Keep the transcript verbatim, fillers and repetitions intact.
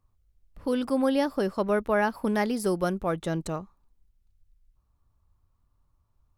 ফুলকুমলীয়া শৈশৱৰ পৰা সোণালী যৌৱন পৰ্যন্ত